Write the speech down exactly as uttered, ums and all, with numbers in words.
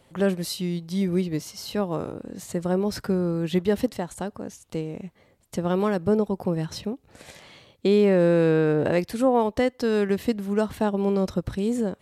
Donc là, je me suis dit, oui, mais c'est sûr, euh, c'est vraiment ce que j'ai bien fait de faire ça, quoi. C'était, c'était vraiment la bonne reconversion. Et euh, avec toujours en tête euh, le fait de vouloir faire mon entreprise.